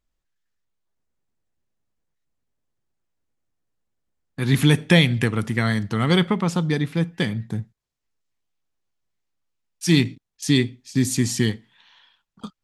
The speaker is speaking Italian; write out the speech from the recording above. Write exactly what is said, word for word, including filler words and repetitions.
È riflettente praticamente, una vera e propria sabbia riflettente. Sì, sì, sì, sì, sì.